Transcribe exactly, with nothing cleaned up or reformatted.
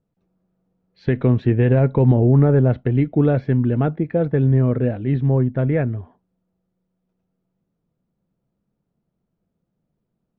Se considera como una de las películas emblemáticas del neorrealismo italiano.